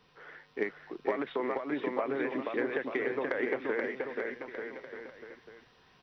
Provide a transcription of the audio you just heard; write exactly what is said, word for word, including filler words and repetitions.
Eh, ¿Cuáles son las principales deficiencias? ¿Qué es lo que hay que hacer?